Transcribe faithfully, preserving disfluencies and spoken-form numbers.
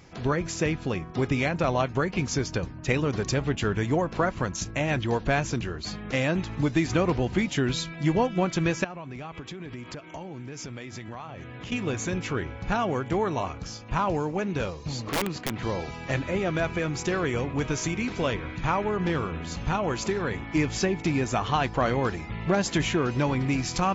Brake safely with the anti-lock braking system. Tailor the temperature to your preference and your passengers. And with these notable features, you won't want to miss out on the opportunity to own this amazing ride. Keyless entry, power door locks, power windows, cruise control, an A M F M stereo with a C D player, power mirrors, power steering. If safety is a high priority, rest assured knowing these top